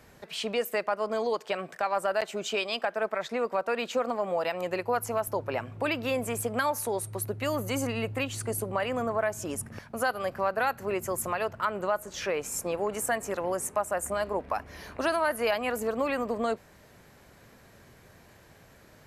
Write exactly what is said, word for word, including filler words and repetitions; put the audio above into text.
Пищебедствие подводной лодки. Такова задача учений, которые прошли в акватории Черного моря, недалеко от Севастополя. По легенде, сигнал СОС поступил с дизель-электрической субмарины «Новороссийск». В заданный квадрат вылетел самолет Ан двадцать шесть. С него десантировалась спасательная группа. Уже на воде они развернули надувной